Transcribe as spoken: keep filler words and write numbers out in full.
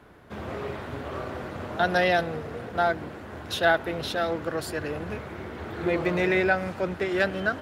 Ano yan, nag-shopping siya o grocery? Hindi. May binili lang konti yan, ina.